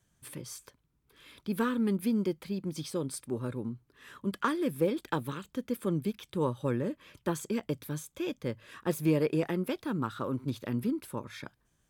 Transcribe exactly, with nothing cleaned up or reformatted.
fest. Die warmen Winde trieben sich sonst wo herum, und alle Welt erwartete von Viktor Holle, dass er etwas täte, als wäre er ein Wettermacher und nicht ein Windforscher.